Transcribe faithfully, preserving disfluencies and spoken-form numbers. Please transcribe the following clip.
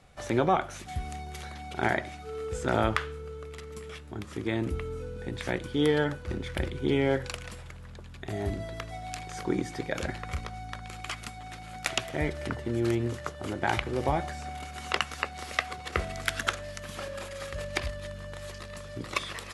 single box. Alright, so once again, pinch right here, pinch right here, and squeeze together. Okay, continuing on the back of the box.